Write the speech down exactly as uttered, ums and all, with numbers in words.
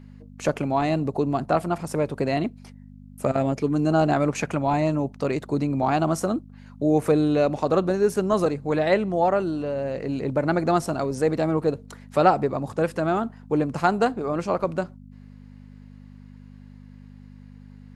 بشكل معين بكود ما انت عارف انها في حسابات وكده يعني. فمطلوب مننا نعمله بشكل معين وبطريقه كودينج معينه مثلا. وفي المحاضرات بندرس النظري والعلم ورا ال- ال- البرنامج ده مثلا، او ازاي بيتعملوا كده. فلا بيبقى مختلف تماما، والامتحان ده بيبقى ملوش علاقه بده.